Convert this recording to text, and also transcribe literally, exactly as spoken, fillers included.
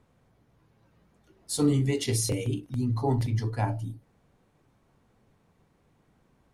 Sono invece sei gli incontri giocati